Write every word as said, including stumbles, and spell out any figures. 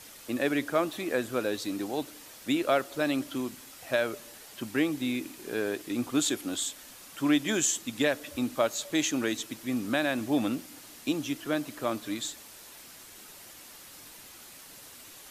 In every country as well as in the world, we are planning to have to bring the uh, inclusiveness to reduce the gap in participation rates between men and women in G twenty countries